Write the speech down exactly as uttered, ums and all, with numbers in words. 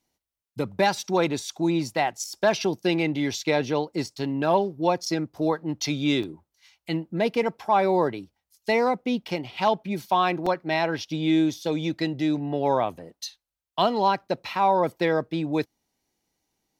The best way to squeeze that special thing into your schedule is to know what's important to you and make it a priority. Therapy can help you find what matters to you so you can do more of it. Unlock the power of therapy with